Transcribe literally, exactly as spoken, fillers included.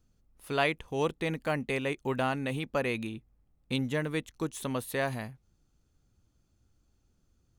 Flight ਹੋਰ ਤਿੰਨ ਘੰਟੇ ਲਈ ਉਡਾਣ ਨਹੀਂ ਭਰੇਗੀ। ਇੰਜਣ ਵਿੱਚ ਕੁੱਝ ਸਮੱਸਿਆ ਹੈ।